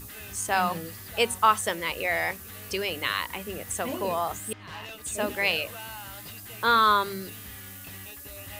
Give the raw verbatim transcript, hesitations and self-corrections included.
So mm-hmm. it's awesome that you're doing that. I think it's so Thanks. cool. Yeah, it's so great. Um,